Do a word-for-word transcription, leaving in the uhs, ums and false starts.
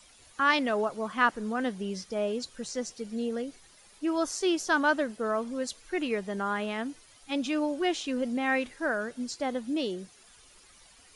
"I know what will happen one of these days," persisted Neelie. "You will see some other girl who is prettier than I am, and you will wish you had married her instead of me."